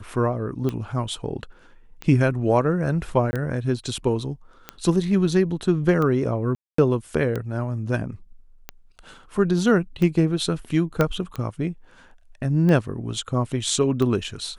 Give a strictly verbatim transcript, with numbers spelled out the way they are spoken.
for our little household. He had water and fire at his disposal, so that he was able to vary our bill of fare now and then. For dessert he gave us a few cups of coffee, and never was coffee so delicious.